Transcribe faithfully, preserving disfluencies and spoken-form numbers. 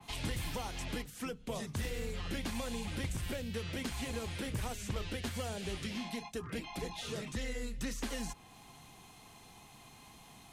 Big rocks, big flipper. You dig? Big money, big spender, big getter, big hustler, big grinder. Do you get the big picture? You dig? This is